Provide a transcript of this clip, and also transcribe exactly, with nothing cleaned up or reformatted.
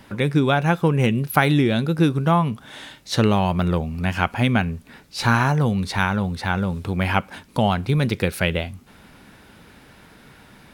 ก็คือว่าถ้าคุณเห็นไฟเหลืองก็คือคุณต้องชะลอมันลงนะครับให้มันช้าลงช้าลงช้าลงถูกไหมครับก่อนที่มันจะเกิดไฟแดง